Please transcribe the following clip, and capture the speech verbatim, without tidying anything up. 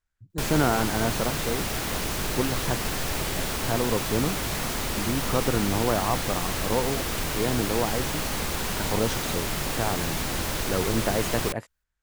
بس انا انا انا صراحه شايف كل حد خاله ربنا ليه قدر ان هو يعبر عن آرائه ويعمل اللي هو عايزه كحريه شخصيه فعلا. لو انت عايز تاكل اكل